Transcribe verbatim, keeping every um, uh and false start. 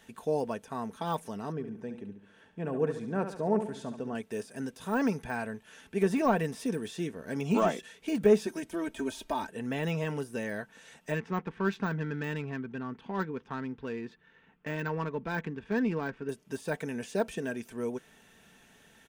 a call by Tom Coughlin. I'm even thinking, you know, what is he nuts going for something like this? And the timing pattern, because Eli didn't see the receiver. I mean, he right. just, he basically threw it to a spot, and Manningham was there. And it's not the first time him and Manningham have been on target with timing plays. And I want to go back and defend Eli for the, the second interception that he threw.